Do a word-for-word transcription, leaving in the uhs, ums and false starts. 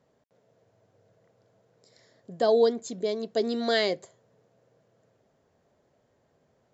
да он тебя не понимает